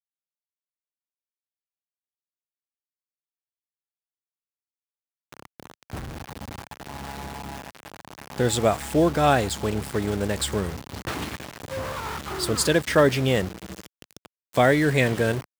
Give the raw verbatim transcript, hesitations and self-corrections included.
There's about four guys waiting for you in the next room. So instead of charging in, fire your handgun